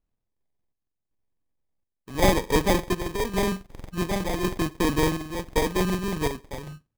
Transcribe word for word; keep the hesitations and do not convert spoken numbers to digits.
Galera, eu quero fazer dois anos de verdade, assim, foi dois mil e dezessete, dois mil e dezoito, sabe?